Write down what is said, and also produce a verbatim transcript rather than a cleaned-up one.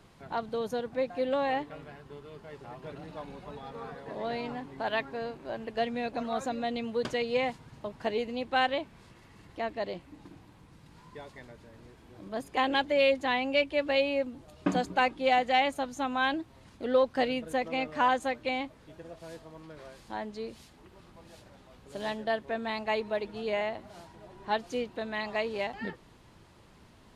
अब दो सौ रुपये किलो है। गर्मी का मौसम आ रहा है, वही ना फर्क। गर्मियों के मौसम में नींबू चाहिए और खरीद नहीं पा रहे, क्या करें। क्या कहना चाहेंगे? बस कहना तो यही चाहेंगे कि भाई सस्ता किया जाए सब सामान, लोग खरीद सकें, खा सकें। हाँ जी, सिलेंडर पे महंगाई बढ़ गई है, हर चीज़ पे महंगाई है।